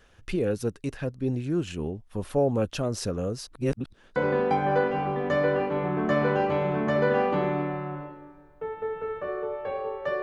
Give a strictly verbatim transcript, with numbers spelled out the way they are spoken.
appears that it had been usual for former chancellors to